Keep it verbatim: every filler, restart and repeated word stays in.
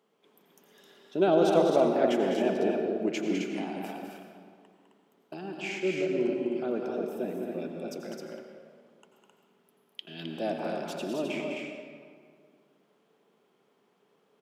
So now let's talk about an actual example, which we have. That should let me highlight the whole thing, but that's okay. That's okay. And that highlights too much.